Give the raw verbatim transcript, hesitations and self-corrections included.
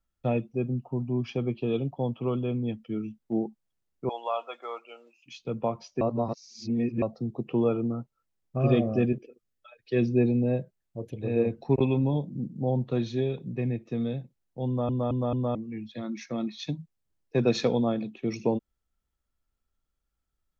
Şahitlerin kurduğu şebekelerin kontrollerini yapıyoruz. Bu yollarda gördüğümüz işte box dediğimiz dağıtım kutularını, Ha, direkleri, merkezlerine e, hatırladım. kurulumu, montajı, denetimi onlarla yani şu an için TEDAŞ'a onaylatıyoruz.